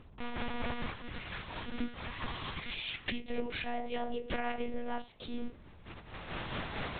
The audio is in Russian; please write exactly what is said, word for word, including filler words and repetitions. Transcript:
Петрушка сделал неправильно носки.